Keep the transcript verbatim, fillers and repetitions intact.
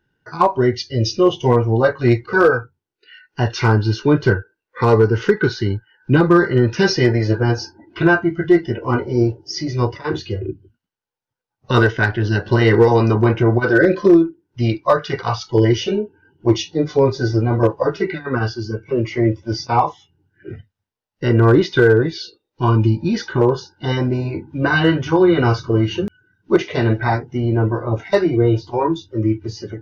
outbreaks and snowstorms will likely occur at times this winter. However, the frequency, number, and intensity of these events cannot be predicted on a seasonal timescale. Other factors that play a role in the winter weather include the Arctic oscillation, which influences the number of Arctic air masses that penetrate into the south and nor'easterlies on the east coast, and the Madden-Julian oscillation, which can impact the number of heavy rainstorms in the Pacific